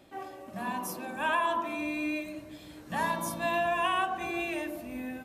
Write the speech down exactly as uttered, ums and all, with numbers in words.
That's where I'll be. That's where